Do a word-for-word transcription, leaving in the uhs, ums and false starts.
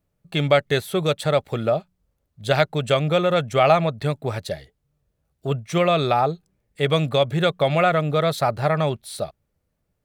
କିମ୍ବା ଟେସୁ ଗଛର ଫୁଲ, ଯାହାକୁ ଜଙ୍ଗଲର ଜ୍ୱାଳା ମଧ୍ୟ କୁହାଯାଏ, ଉଜ୍ଜ୍ୱଳ ଲାଲ୍ ଏବଂ ଗଭୀର କମଳା ରଙ୍ଗର ସାଧାରଣ ଉତ୍ସ ।